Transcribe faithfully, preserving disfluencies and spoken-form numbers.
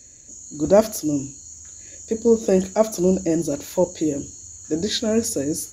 Good afternoon. People think afternoon ends at four p m The dictionary says